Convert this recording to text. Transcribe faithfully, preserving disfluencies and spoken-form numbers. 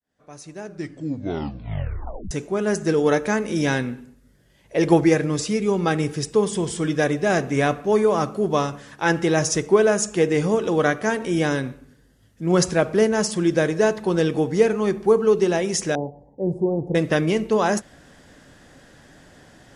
Capacidad de Cuba. Secuelas del huracán Ian. El gobierno sirio manifestó su solidaridad de apoyo a Cuba ante las secuelas que dejó el huracán Ian. Nuestra plena solidaridad con el gobierno y pueblo de la isla en su enfrentamiento a